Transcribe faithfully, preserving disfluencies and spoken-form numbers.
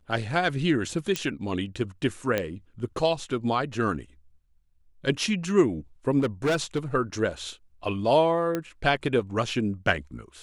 I have here sufficient money to defray the cost of my journey." And she drew from the breast of her dress a large packet of Russian banknotes.